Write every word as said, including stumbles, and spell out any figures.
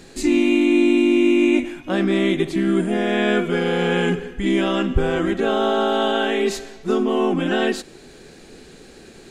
See, I made it to heaven, beyond paradise, the moment I